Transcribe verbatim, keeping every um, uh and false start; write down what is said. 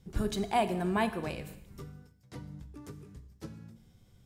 Poach an egg in the microwave.